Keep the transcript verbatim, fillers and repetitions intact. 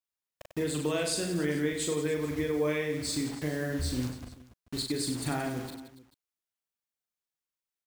it was a blessing. Ray and Rachel was able to get away and see the parents and just get some time with